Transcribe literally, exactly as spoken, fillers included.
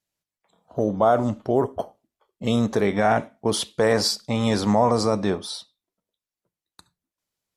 Roubar um porco e entregar os pés em esmolas a Deus.